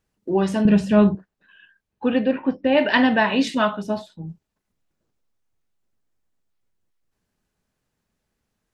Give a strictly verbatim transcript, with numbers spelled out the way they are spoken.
وساندرا سراج. كل دول كتاب انا بعيش مع قصصهم.